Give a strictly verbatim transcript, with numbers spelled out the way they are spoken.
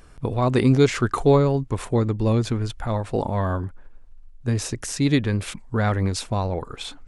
But while the English recoiled before the blows of his powerful arm, they succeeded in routing his followers.